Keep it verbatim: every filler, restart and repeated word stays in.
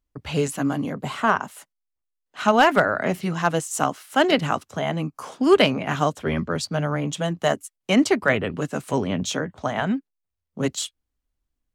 or pays them on your behalf. However, if you have a self-funded health plan, including a health reimbursement arrangement that's integrated with a fully insured plan, which